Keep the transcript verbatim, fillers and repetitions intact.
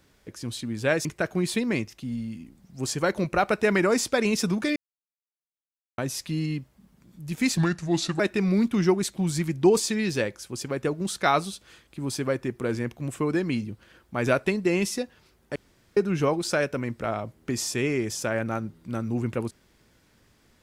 X e um Series S, tem que estar com isso em mente, que você vai comprar para ter a melhor experiência do game, mas que dificilmente você vai ter muito jogo exclusivo do Series X. Você vai ter alguns casos que você vai ter, por exemplo, como foi o The Medium, mas a tendência é que o jogo saia também para P C, saia na, na nuvem para você